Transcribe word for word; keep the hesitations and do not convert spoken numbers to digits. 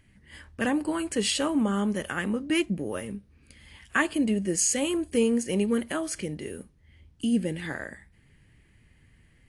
But I'm going to show Mom that I'm a big boy. I can do the same things anyone else can do, even her.